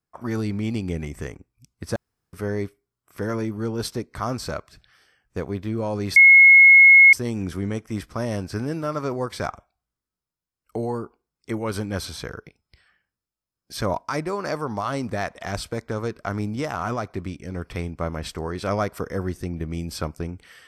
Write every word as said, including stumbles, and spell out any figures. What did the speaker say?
really meaning anything. It's a very fairly realistic concept that we do all these things, we make these plans, and then none of it works out. Or it wasn't necessary. So I don't ever mind that aspect of it. I mean, yeah, I like to be entertained by my stories. I like for everything to mean something.